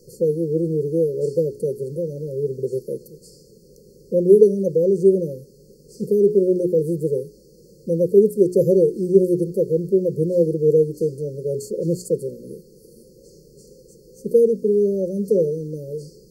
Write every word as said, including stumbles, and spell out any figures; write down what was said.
ಹಾಗಾಗಿ ಊರಿನೂರಿಗೆ ವರ್ಗ ಆಗ್ತಾ ಇದ್ದರಿಂದ ನಾನು ಊರು ಬಿಡಬೇಕಾಯ್ತು. ಒಂದು ವೇಳೆ ನನ್ನ ಬಾಲಜೀವನ ಶಿಕಾರಿಪುರದಲ್ಲಿ ಕಳೆದಿದ್ದರೆ ನನ್ನ ಕವಿತೆಯ ಚಹರೆ ಈಗಿರೋದಕ್ಕಿಂತ ಸಂಪೂರ್ಣ ಭಿನ್ನವಾಗಿರಬಹುದಾಗಿತ್ತು ಅಂತ ನನಗೆ ಅನಿಸ್ ಅನ್ನಿಸ್ತದೆ ನನಗೆ. ಶಿಕಾರಿಪುರದ ನಂತರ ನನ್ನ